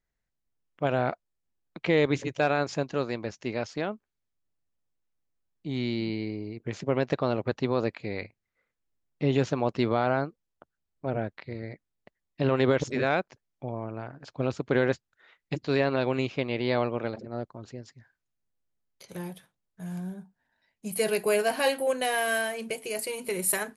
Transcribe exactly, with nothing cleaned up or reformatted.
para que visitaran centros de investigación y principalmente con el objetivo de que ellos se motivaran para que en la universidad o en la escuela superior est- estudiaran alguna ingeniería o algo relacionado con ciencia. Claro. Ah. ¿Y te recuerdas alguna investigación interesante